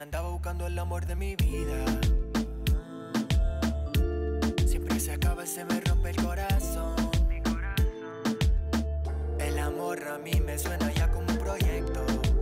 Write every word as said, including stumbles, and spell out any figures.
Andaba buscando el amor de mi vida. Siempre se acaba, se me rompe el corazón. El amor a mí me suena ya como un proyecto.